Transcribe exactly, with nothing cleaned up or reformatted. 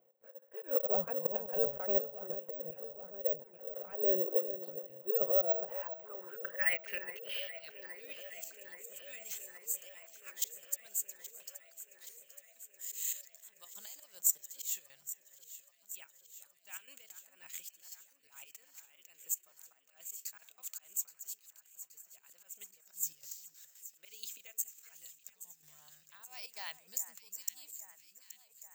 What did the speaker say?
wo andere anfangen zu dämmern, fallen und Dürre ausbreitet. Wochenende wird's richtig schön. Ja, dann wird es danach richtig leiden, weil dann ist von zweiunddreißig Grad auf dreiundzwanzig Grad. Dann wisst ihr alle, was mit mir passiert. Dann werde ich wieder zerfallen. Oh Mann, aber egal, wir müssen positiv